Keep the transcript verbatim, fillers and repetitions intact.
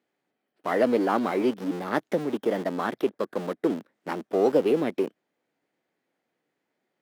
பழமெல்லாம் அழுகி நாத்தம் அடிக்கிற அந்த மார்க்கெட் பக்கம் மட்டும் நான் போகவே மாட்டேன்.